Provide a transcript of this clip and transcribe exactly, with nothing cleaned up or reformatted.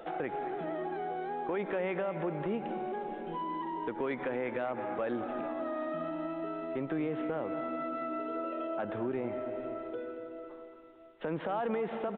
कोई कहेगा बुद्धि की तो कोई कहेगा बल की, किंतु ये सब अधूरे हैं। संसार में सब